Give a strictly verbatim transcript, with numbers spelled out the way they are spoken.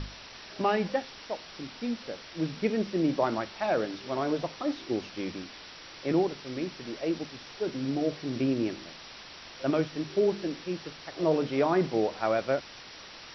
My desktop computer was given to me by my parents when I was a high school student in order for me to be able to study more conveniently. The most important piece of technology I bought, however,